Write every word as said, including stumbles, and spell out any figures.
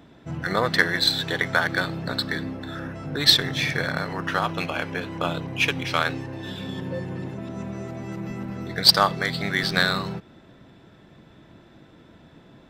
Our military's getting back up, that's good. Research, uh, we're dropping by a bit, but should be fine. You can stop making these now.